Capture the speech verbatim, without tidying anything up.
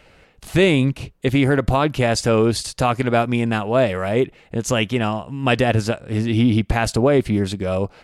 think if he heard a podcast host talking about me in that way, right? It's like, you know, my dad has he he passed away a few years ago,